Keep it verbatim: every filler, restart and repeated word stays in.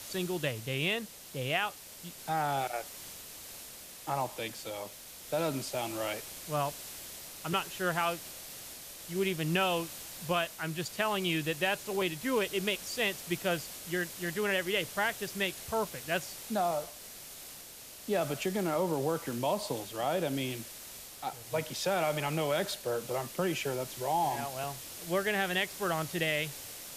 single day? Day in, day out? Uh, I don't think so. That doesn't sound right. Well, I'm not sure how you would even know, but I'm just telling you that that's the way to do it. It makes sense because you're you're doing it every day. Practice makes perfect. That's no. Yeah, but you're going to overwork your muscles, right? I mean, I, like you said, I mean, I'm no expert, but I'm pretty sure that's wrong. Yeah, well, we're going to have an expert on today.